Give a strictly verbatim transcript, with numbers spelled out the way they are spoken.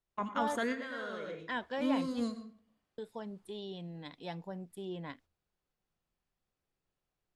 พร้อมเอาก็ซะเลยอ่ะก็อือย่างเช่นมคือคนจีนน่ะอย่างคนจีนน่ะ